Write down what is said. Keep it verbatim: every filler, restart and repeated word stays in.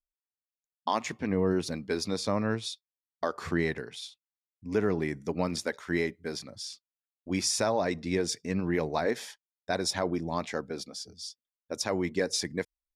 entrepreneurs and business owners are creators, literally the ones that create business. We sell ideas in real life. That is how we launch our businesses. That's how we get significant